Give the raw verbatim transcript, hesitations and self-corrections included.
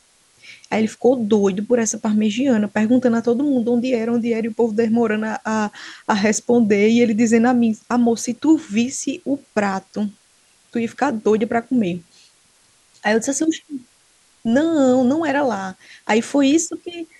Aí ele ficou doido por essa parmegiana, perguntando a todo mundo onde era, onde era, e o povo demorando a, a, a responder, e ele dizendo a mim, amor, se tu visse o prato, tu ia ficar doida para comer. Aí eu disse assim, não, não era lá. Aí foi isso que